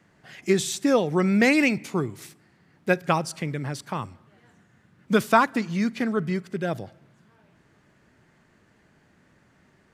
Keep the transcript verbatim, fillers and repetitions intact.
is still remaining proof that God's kingdom has come. The fact that you can rebuke the devil,